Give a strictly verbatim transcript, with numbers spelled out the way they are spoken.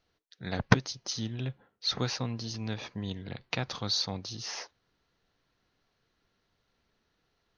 La Petite Île soixante-dix-neuf mille quatre cent dix.